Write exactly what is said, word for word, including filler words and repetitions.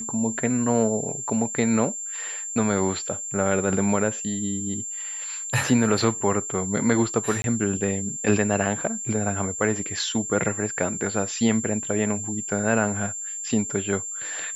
como que no, como que no, no me gusta. La verdad, el de mora sí, sí no lo soporto. Me, me gusta, por ejemplo, el de, el de naranja. El de naranja me parece que es súper refrescante. O sea, siempre entra bien un juguito de naranja, siento yo.